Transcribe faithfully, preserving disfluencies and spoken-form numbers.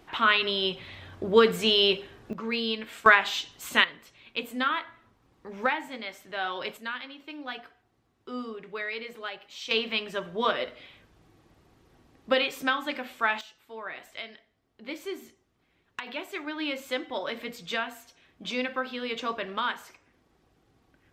piney, woodsy, green, fresh scent. It's not resinous though. It's not anything like oud where it is like shavings of wood, but it smells like a fresh forest. And this is, I guess it really is simple if it's just juniper, heliotrope, and musk.